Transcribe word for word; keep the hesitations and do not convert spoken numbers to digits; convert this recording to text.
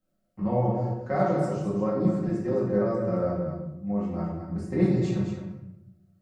Но кажется, что два мифа это сделать гораздо можно быстрее, чем